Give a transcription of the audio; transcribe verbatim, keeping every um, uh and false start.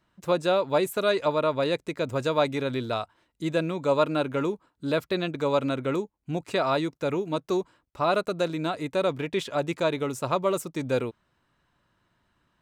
ಧ್ವಜ ವೈಸರಾಯ್ ಅವರ ವೈಯಕ್ತಿಕ ಧ್ವಜವಾಗಿರಲಿಲ್ಲ, ಇದನ್ನು ಗವರ್ನರ್ಗಳು, ಲೆಫ್ಟಿನೆಂಟ್ ಗವರ್ನರ್ಗಳು, ಮುಖ್ಯ ಆಯುಕ್ತರು ಮತ್ತು ಭಾರತದಲ್ಲಿನ ಇತರ ಬ್ರಿಟಿಷ್ ಅಧಿಕಾರಿಗಳು ಸಹ ಬಳಸುತ್ತಿದ್ದರು.